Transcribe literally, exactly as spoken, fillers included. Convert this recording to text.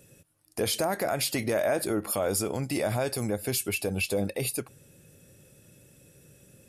Der starke Anstieg der Erdölpreise und die Erhaltung der Fischbestände stellen echte